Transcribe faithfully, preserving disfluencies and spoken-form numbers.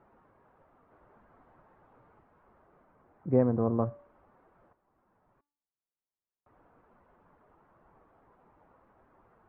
جامد والله.